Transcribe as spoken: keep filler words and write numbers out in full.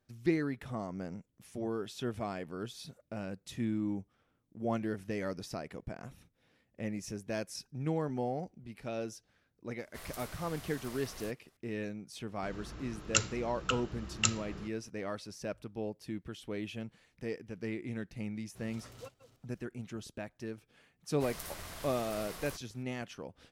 very common for survivors uh, to wonder if they are the psychopath. And he says that's normal because like a, a common characteristic in survivors is that they are open to new ideas. They are susceptible to persuasion. They, that they entertain these things, that they're introspective. So like uh, that's just natural.